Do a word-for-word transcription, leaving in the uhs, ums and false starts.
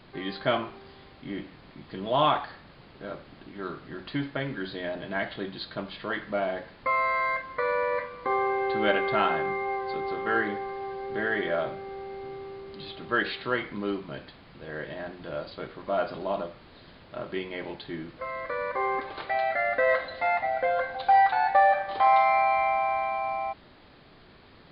You just come, you you can lock uh, your your two fingers in and actually just come straight back, two at a time. So it's a very very uh, just a very straight movement there, and uh, so it provides a lot of uh, being able to